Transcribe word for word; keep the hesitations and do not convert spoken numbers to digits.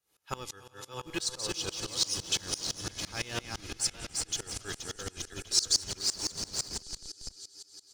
However, Buddhist scholarship uses the term Hayam to refer to early Buddhist schools.